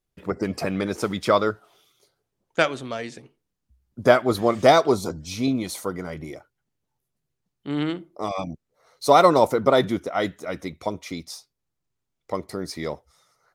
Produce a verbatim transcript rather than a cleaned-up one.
within ten minutes of each other. That was amazing. That was one. That was a genius friggin' idea. Mm-hmm. Um, so I don't know if it, but I do. Th- I I think Punk cheats. Punk turns heel.